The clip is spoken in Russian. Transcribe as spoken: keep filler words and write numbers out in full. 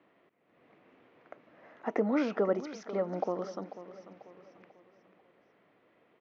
а ты можешь говорить писклявым голосом